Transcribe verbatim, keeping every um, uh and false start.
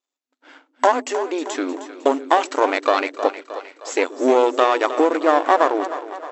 R two D two on astromekaanikko. Se huoltaa ja korjaa avaruutta.